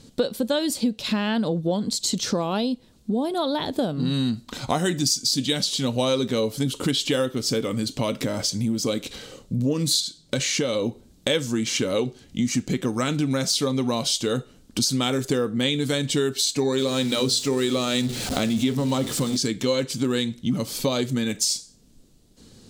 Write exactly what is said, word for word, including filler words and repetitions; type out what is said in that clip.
But for those who can or want to try, why not let them? Mm. I heard this suggestion a while ago. I think it was Chris Jericho said on his podcast, and he was like, once a show, every show, you should pick a random wrestler on the roster. Doesn't matter if they're a main eventer, storyline, no storyline, and you give them a microphone, you say, go out to the ring, you have five minutes.